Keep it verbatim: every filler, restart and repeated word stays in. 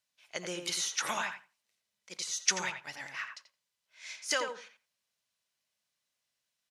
and they destroy. They destroy where they're at. So